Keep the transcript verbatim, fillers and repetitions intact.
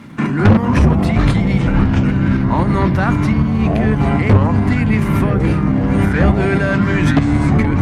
Le manchot tiki en Antarctique, écouter les phoques, faire de la musique.